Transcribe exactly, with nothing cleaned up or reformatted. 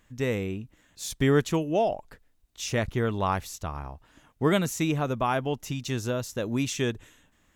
day spiritual walk. Check your lifestyle. We're going to see how the Bible teaches us that we should